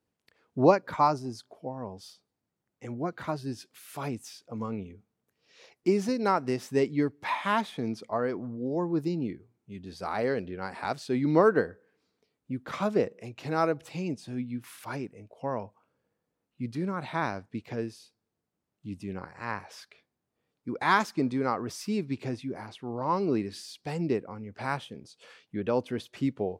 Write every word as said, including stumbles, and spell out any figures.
What causes quarrels and what causes fights among you? Is it not this, that your passions are at war within you? You desire and do not have, so you murder. You covet and cannot obtain, so you fight and quarrel. You do not have because you do not ask. You ask and do not receive because you ask wrongly to spend it on your passions. You adulterous people,